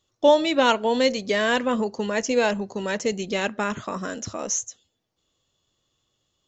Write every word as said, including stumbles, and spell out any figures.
قومی بر قوم دیگر و حکومتی بر حکومت دیگر برخواهند خاست.